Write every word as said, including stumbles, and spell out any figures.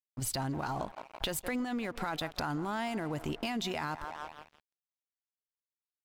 done well. Just bring them your project online or with the Angie app,